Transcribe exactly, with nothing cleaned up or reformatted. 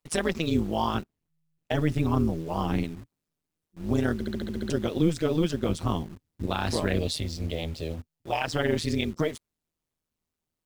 It's everything you want, everything on the line. Winner, loser, loser goes home. Last right. regular season game, too. Last regular season game. Great.